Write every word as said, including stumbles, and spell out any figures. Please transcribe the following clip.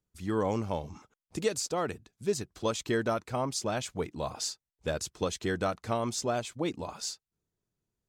your own home. To get started, visit plushcare.com slash weight loss. That's plushcare.com slash weight loss.